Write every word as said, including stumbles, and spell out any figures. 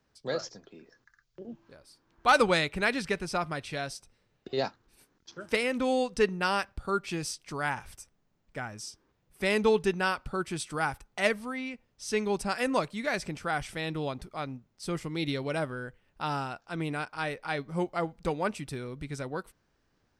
Rest in peace. Yes. By the way, can I just get this off my chest? Yeah. Sure. FanDuel did not purchase Draft, guys. FanDuel did not purchase Draft. Every single time. And look, you guys can trash FanDuel on on social media, whatever. Uh, I mean, I, I, I hope I don't want you to because I work.